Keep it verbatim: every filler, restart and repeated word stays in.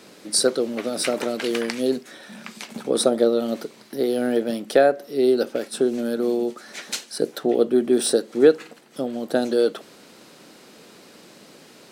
dix-sept au montant cent trente et un mille trois cent quatre-vingt-un virgule vingt-quatre et la facture numéro sept trois deux deux sept huit au montant de